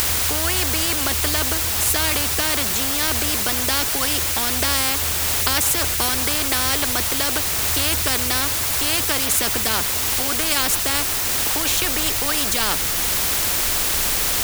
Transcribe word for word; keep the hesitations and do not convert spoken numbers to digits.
कोई भी मतलब साढ़े घर जियां भी बंदा कोई आंदा है, अस आंदे नाल मतलब केह् करना, केह् करी सकदा, ओह्दे आस्तै कुछ बी होई जा।